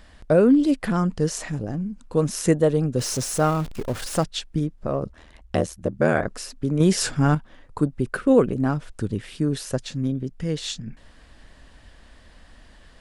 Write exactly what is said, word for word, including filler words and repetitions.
Only Countess Helen, considering the society of such people as the Bergs beneath her, could be cruel enough to refuse such an invitation.